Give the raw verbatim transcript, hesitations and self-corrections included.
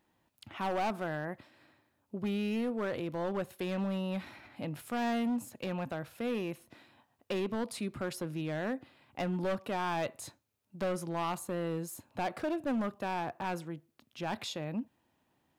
However, we were able, with family and friends and with our faith, able to persevere and look at those losses that could have been looked at as rejection